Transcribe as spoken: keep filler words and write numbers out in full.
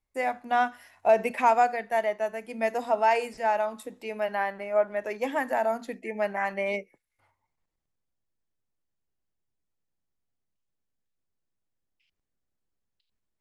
से अपना अ, दिखावा करता रहता था कि मैं तो हवाई जा रहा हूँ छुट्टी मनाने, और मैं तो यहाँ जा रहा हूँ छुट्टी मनाने।